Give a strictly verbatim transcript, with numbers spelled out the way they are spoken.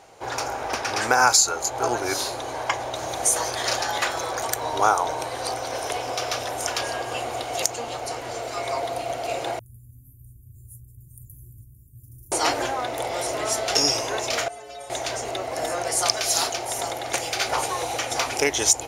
massive building. Wow. Mm. They just